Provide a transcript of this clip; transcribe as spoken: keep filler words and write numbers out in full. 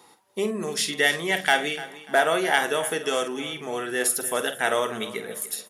این نوشیدنی قوی برای اهداف دارویی مورد استفاده قرار می‌گرفت.